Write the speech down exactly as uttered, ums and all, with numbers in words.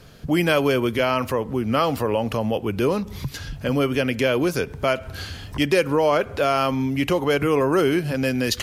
We know where we're going for. We've known for a long time what we're doing and where we're going to go with it. But you're dead right. Um, you talk about Uluru and then there's